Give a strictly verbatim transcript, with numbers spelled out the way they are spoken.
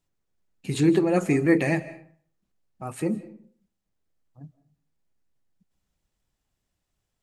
खिचड़ी तो मेरा फेवरेट है। हाँ फिर।